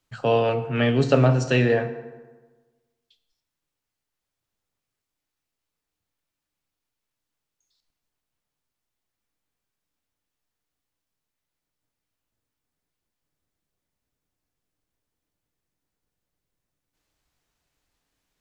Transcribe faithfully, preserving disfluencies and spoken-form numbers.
Mejor, me gusta más esta idea.